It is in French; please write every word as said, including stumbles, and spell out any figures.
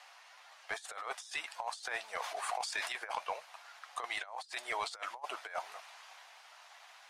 Pestalozzi enseigne aux Français d'Yverdon, comme il a enseigné aux Allemands de Berne.